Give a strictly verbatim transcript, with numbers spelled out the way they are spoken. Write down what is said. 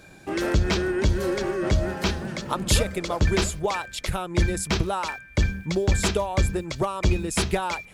I'm checking my wristwatch, communist block. More stars than Romulus got.